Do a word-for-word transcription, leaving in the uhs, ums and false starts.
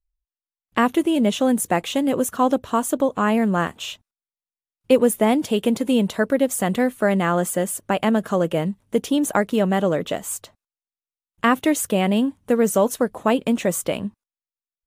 After the initial inspection, it was called a possible iron latch. It was then taken to the Interpretive Center for Analysis by Emma Culligan, the team's archaeometallurgist. After scanning, the results were quite interesting.